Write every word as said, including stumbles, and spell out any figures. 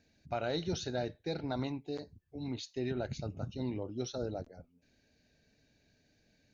Para ellos será eternamente un misterio la exaltación gloriosa de la carne.